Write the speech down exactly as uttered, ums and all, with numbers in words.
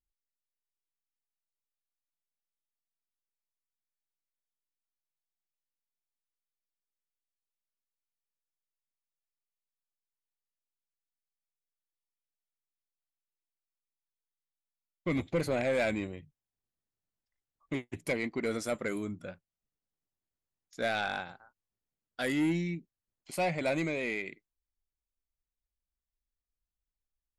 Con un personaje de anime. Está bien curiosa esa pregunta. O sea, ahí, tú sabes, el anime de